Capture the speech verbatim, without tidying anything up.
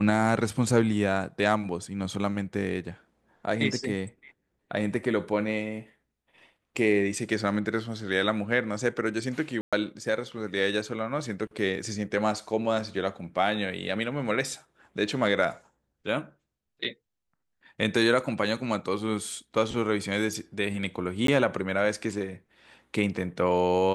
una responsabilidad de ambos y no solamente de ella. Hay Sí, gente sí. que, hay gente que lo pone, que dice que solamente es responsabilidad de la mujer, no sé, pero yo siento que igual sea responsabilidad de ella sola o no, siento que se siente más cómoda si yo la acompaño y a mí no me molesta. De hecho, me agrada. ¿Ya? Sí. Entonces yo la acompaño como a todos sus, todas sus revisiones de, de ginecología. La primera vez que se que intentó